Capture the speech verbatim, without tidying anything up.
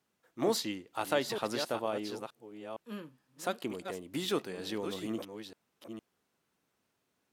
もし朝一外した場合よ、うん、さっきも言ったように美女と野獣を乗りに来